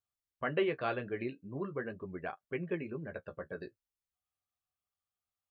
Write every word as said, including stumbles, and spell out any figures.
பண்டைய காலங்களில் நூல் வழங்கும் விழா பெண்களிலும் நடத்தப்பட்டது.